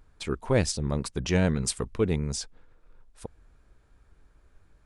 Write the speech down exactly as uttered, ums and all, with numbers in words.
request amongst the Germans for puddings.